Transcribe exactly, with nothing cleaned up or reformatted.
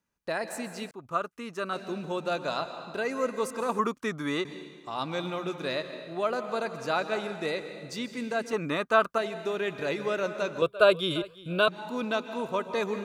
taxi jeep ಭರ್ತಿ ಜನ ತುಂಬ್ ಹೋದಾಗ ಡ್ರೈವರ್ಗೋಸ್ಕರ ಹುಡುಕ್ತಿದ್ವಿ, ಆಮೇಲ್ ನೋಡುದ್ರೆ ಒಳಗ್ ಬರಕ್ ಜಾಗ ಇಲ್ದೇ ಜೀಪಿಂದಾಚೆ ನೇತಾಡ್ತಾ ಇದ್ದೋರೇ ಡ್ರೈವರ್ ಅಂತ ಗೊತ್ತಾಗಿ ನಕ್ಕೂ ನಕ್ಕೂ ಹೊಟ್ಟೆ ಹುಣ್ಣ್